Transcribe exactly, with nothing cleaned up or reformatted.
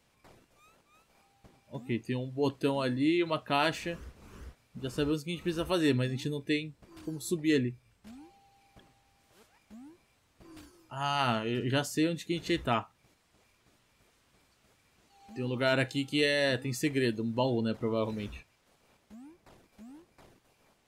Ok, tem um botão ali, uma caixa. Já sabemos o que a gente precisa fazer, mas a gente não tem como subir ali. Ah, eu já sei onde que a gente tá. Tem um lugar aqui que é... tem segredo, um baú, né, provavelmente.